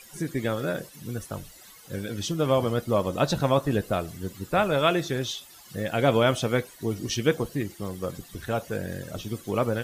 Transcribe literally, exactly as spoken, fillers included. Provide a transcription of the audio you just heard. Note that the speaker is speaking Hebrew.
עשיתי גם זה, מן הסתם. ושום דבר באמת לא עבד. עד שחברתי לטל, וטל הראה לי שיש, אגב, הוא היה משווק, הוא שיווק אותי, בתחילת השיתוף פעולה בינינו,